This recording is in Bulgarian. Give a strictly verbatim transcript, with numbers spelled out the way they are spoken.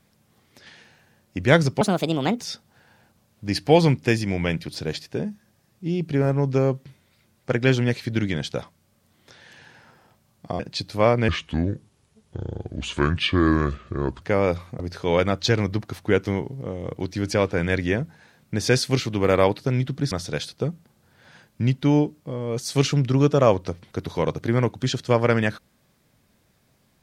И бях започнал в един момент да използвам тези моменти от срещите и примерно да преглеждам някакви други неща. А, че това нещо, а, освен че е така, една черна дупка, в която а, отива цялата енергия, не се свършва добре работата, нито при на срещата, нито а, свършвам другата работа като хората. Примерно, ако пиша в това време някакъв